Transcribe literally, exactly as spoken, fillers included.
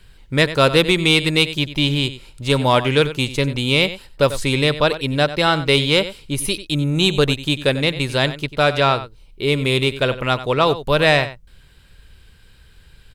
में कदें बी मेद नेईं कीती ही जे मॉड्यूलर किचन दियें तफसीलें पर इन्ना ध्यान देइयै इस्सी इन्नी बरीकी कन्नै डिजाइन कीता जाग। एह् मेरी कल्पना कोला उप्पर ऐ!